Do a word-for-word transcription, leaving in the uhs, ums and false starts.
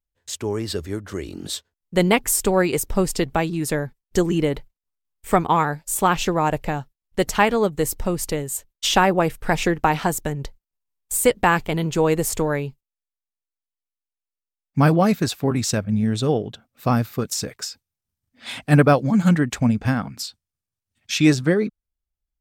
Stories of your dreams. The next story is posted by user deleted from r slash erotica. The title of this post is Shy Wife Pressured by Husband. Sit back and enjoy the story. My wife is forty-seven years old, five foot six, and about one hundred twenty pounds. She is very